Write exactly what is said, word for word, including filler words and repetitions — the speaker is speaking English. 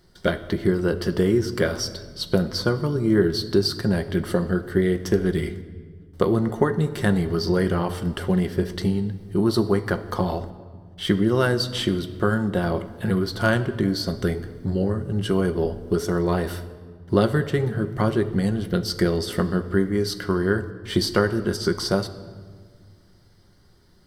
Expect to hear that today's guest spent several years disconnected from her creativity. But when Courtney Kenny was laid off in twenty fifteen, it was a wake-up call. She realized she was burned out and it was time to do something more enjoyable with her life. Leveraging her project management skills from her previous career, she started a successful